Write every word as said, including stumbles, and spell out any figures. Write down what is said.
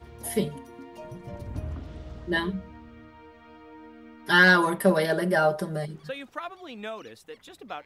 Enfim, né? Ah, Workaway é legal também. So you've probably noticed that just about